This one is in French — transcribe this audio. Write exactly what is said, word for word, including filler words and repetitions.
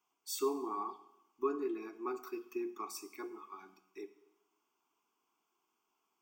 Soma, bon élève maltraité par ses camarades, est